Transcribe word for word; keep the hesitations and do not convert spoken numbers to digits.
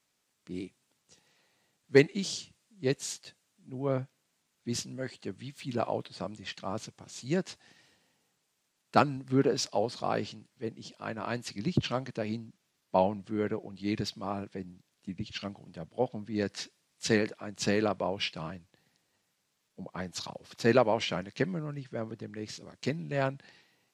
B. Wenn ich jetzt nur wissen möchte, wie viele Autos haben die Straße passiert, dann würde es ausreichen, wenn ich eine einzige Lichtschranke dahin bauen würde und jedes Mal, wenn die Lichtschranke unterbrochen wird, zählt ein Zählerbaustein um eins rauf. Zählerbausteine kennen wir noch nicht, werden wir demnächst aber kennenlernen.